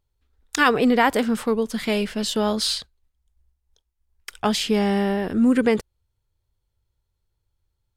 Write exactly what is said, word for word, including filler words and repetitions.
Nou, om inderdaad even een voorbeeld te geven, zoals als je moeder bent